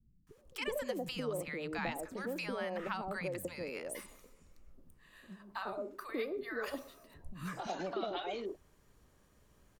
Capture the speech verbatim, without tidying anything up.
Get us in the feels here, you guys, because we're feeling how great this movie is. Um, Queen, you're on.